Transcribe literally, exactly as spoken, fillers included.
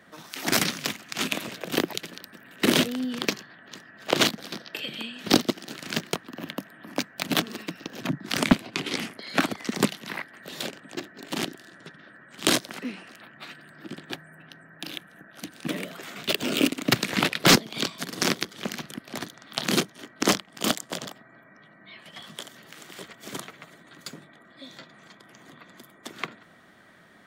Ready? Okay. There we go.